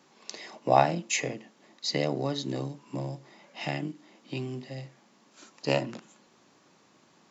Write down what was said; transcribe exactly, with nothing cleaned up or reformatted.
Why should there was no more ham in the den?